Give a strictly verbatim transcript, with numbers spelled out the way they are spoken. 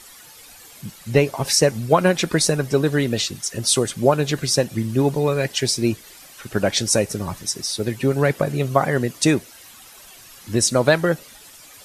They offset one hundred percent of delivery emissions and source one hundred percent renewable electricity for production sites and offices. So they're doing right by the environment too. This November,